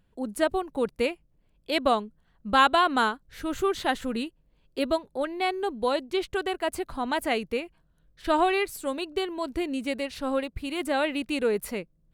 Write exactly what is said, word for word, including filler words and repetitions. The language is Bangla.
উদযাপন করতে এবং বাবা মা, শ্বশুর শাশুড়ি এবং অন্যান্য বয়োজ্যেষ্ঠদের কাছে ক্ষমা চাইতে শহরের শ্রমিকদের মধ্যে নিজেদের শহরে ফিরে যাওয়ার রীতি রয়েছে।